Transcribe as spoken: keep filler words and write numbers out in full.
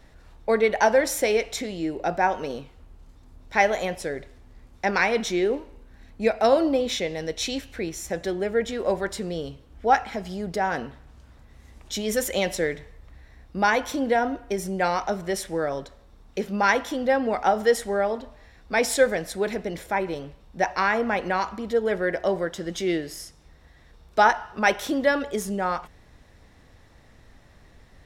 Or did others say it to you about me?" Pilate answered, "Am I a Jew? Your own nation and the chief priests have delivered you over to me. What have you done?" Jesus answered, "My kingdom is not of this world. If my kingdom were of this world, my servants would have been fighting, that I might not be delivered over to the Jews. But my kingdom is not